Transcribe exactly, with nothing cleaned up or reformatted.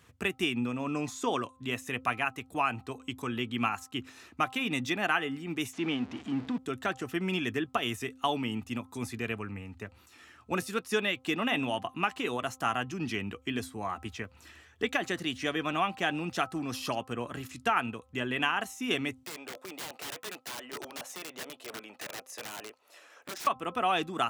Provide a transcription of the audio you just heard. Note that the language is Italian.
pretendono non solo di essere pagate quanto i colleghi maschi, ma che in generale gli investimenti in tutto il calcio femminile del paese aumentino considerevolmente. Una situazione che non è nuova, ma che ora sta raggiungendo il suo apice. Le calciatrici avevano anche annunciato uno sciopero, rifiutando di allenarsi e mettendo quindi anche a repentaglio una serie di amichevoli internazionali. Lo sciopero però è durato